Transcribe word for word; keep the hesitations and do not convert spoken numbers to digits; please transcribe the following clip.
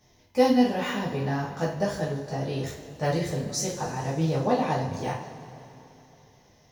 كان الرحابنة قد دخلوا التاريخ تاريخ الموسيقى العربية والعالمية.